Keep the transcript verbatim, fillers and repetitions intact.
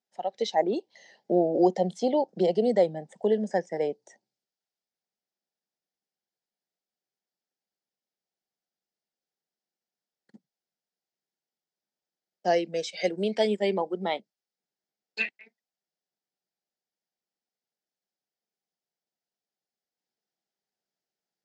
اتفرّجتش عليه و وتمثيله بيعجبني دايمًا في كل المسلسلات. طيب ماشي حلو، مين تاني طيب موجود معاه؟